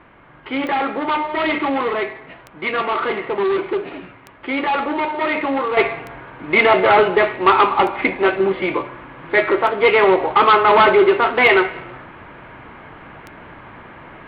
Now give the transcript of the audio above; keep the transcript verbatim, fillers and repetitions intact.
kii daal bu ma moytuwul rek dina ma xëy sama wërsëg kii daal bu ma moytuwul rek dina daal def ma am ak fitna ak musiba fekk sax jegewoo ko amaan na waajooju sax dee na